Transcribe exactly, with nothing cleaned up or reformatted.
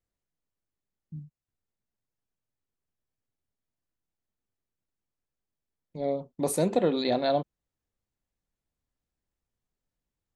اه بس انتر ال- يعني انا